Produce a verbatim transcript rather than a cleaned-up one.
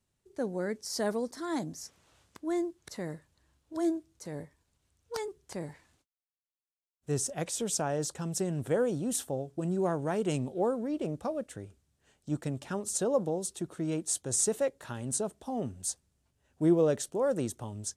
the word several times. Winter, winter, winter. This exercise comes in very useful when you are writing or reading poetry. You can count syllables to create specific kinds of poems. We will explore these poems